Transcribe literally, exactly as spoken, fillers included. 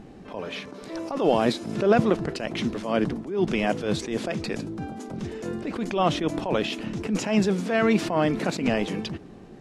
polish. Otherwise, the level of protection provided will be adversely affected. Liquid Glass Shield polish contains a very fine cutting agent